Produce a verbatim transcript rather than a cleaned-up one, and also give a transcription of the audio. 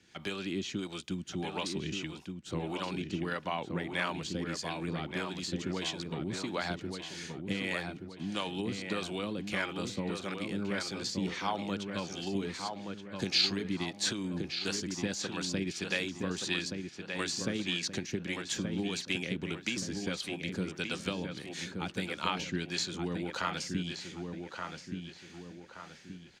reliability issue, it was due to a Russell issue. So we don't need to worry about right now Mercedes and reliability situations, but we'll see what happens. And you know, Lewis does well at Canada, so it's going to be interesting to see how much of Lewis contributed to the success of Mercedes today versus Mercedes contributing to Lewis being able to be successful because of the development. I think in Austria, this is where we'll kind of see.